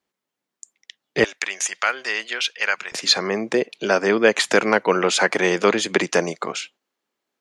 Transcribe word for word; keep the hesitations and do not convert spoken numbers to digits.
El principal de ellos era precisamente la deuda externa con los acreedores británicos.